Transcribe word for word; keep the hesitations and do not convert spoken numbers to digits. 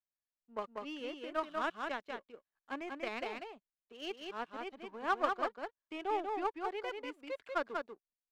બકરીએ તેનો હાથ ચાટ્યો અને તેણે તે જ હાથને ધોયા વગર તેનો ઉપયોગ કરીને બિસ્કિટ ખાધું.